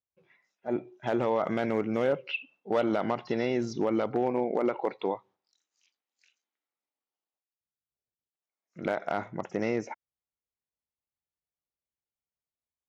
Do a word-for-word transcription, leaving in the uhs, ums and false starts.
هل هل هو مانويل نوير ولا مارتينيز ولا بونو ولا كورتوا؟ لا، مارتينيز.